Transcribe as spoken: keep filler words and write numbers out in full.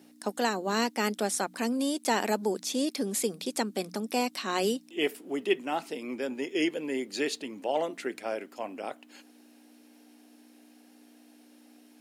เขากล่าวว่าการตรวจสอบครั้งนี้จะระบุชี้ถึงสิ่งที่จำเป็นต้องแก้ไข If we did nothing, then the, even the existing voluntary code of conduct